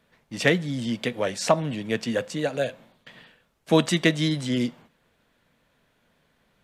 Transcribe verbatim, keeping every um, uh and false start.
而且意義極為深遠嘅節日之一咧。復活節嘅意義